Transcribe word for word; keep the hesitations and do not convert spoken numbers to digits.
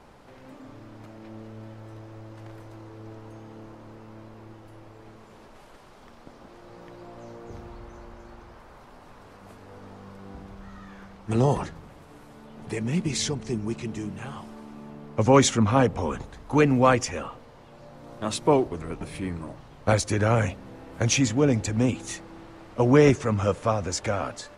My lord, there may be something we can do now. A voice from High Point, Gwyn Whitehill. I spoke with her at the funeral. As did I, and she's willing to meet. Away from her father's guards.